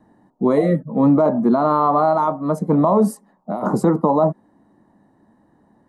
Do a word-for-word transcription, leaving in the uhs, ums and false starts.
وايه ونبدل. انا بلعب ماسك الماوس، آه، خسرت والله.